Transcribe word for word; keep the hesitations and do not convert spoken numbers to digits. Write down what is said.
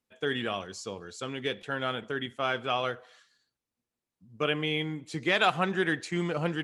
thirty dollars silver. Some to get turned on at thirty-five dollars. But I mean, to get a hundred or two hundred